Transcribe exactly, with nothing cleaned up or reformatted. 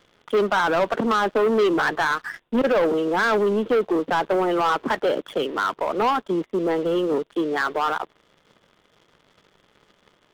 ကျင်းပတော့ပထမဆုံးနေ့မှာဒါမြို့တော်ဝင်ကဝန်ကြီးချုပ်ကိုစားတဝင်လွှာဖတ်တဲ့အချိန်မှာပေါ့နော်ဒီစီမံကိန်းကိုကြီးညာသွားတာ